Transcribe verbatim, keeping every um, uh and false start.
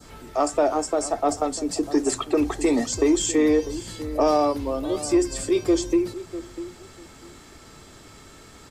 Asta, asta, asta am simțit discutând cu tine, știi? Și um, nu ți este frică, știi?